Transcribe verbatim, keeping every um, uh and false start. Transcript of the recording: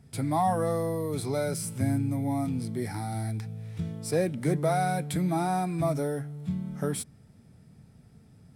Tomorrow's less than the ones behind. Said goodbye to my mother, her